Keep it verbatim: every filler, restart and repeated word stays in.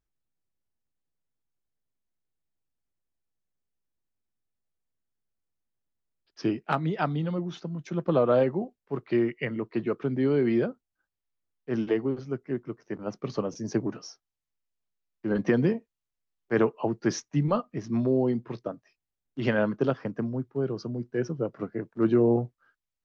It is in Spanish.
Sí, a mí, a mí no me gusta mucho la palabra ego porque en lo que yo he aprendido de vida, el ego es lo que, lo que tienen las personas inseguras. ¿Sí me entiende? Pero autoestima es muy importante. Y generalmente la gente muy poderosa, muy tesa, o sea, por ejemplo, yo